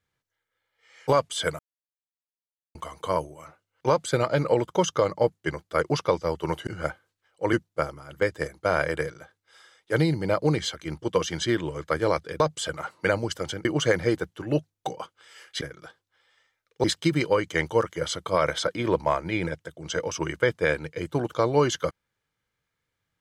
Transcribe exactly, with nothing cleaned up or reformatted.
Lapsena. Kauan. Lapsena en ollut koskaan oppinut tai uskaltautunut yhä, oli hyppäämään veteen pää edellä. Ja niin minä unissakin putosin silloilta jalat edellä. Lapsena minä muistan sen usein heitetty lukkoa siellä. Olisi kivi oikein korkeassa kaaressa ilmaan niin, että kun se osui veteen, niin ei tullutkaan loiska.